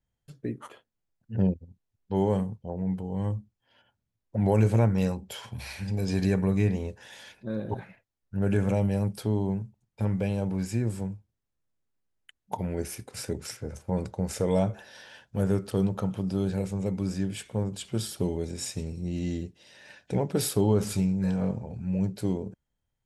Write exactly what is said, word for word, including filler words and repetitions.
Respeito. É, boa, é uma boa, um bom livramento, ainda diria a blogueirinha. É, Meu livramento também é abusivo, como esse que você você tá falando com o celular, mas eu tô no campo das relações abusivas com outras pessoas, assim, e tem uma pessoa, assim, né, muito